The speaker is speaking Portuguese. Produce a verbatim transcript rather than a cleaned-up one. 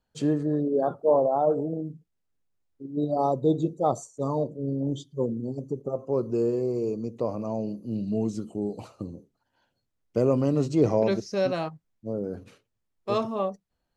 Tive a coragem e a dedicação com um instrumento para poder me tornar um, um músico, pelo menos de hobby. Profissional. É. Aham.